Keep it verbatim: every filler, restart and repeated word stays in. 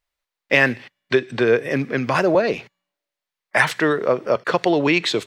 And the the and, and by the way, after a, a couple of weeks of